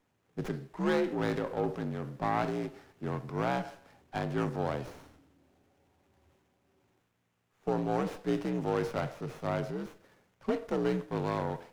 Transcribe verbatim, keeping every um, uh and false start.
It's a great way to open your body, your breath, and your voice. For more speaking voice exercises, click the link below